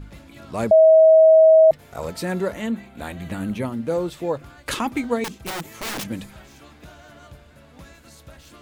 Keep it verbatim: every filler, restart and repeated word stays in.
Live Alexandra and ninety-nine John Doe's for copyright infringement